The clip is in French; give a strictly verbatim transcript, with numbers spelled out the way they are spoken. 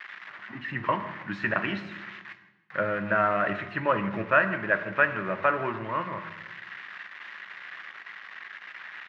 l'écrivain, le scénariste, euh, n'a effectivement une compagne, mais la compagne ne va pas le rejoindre.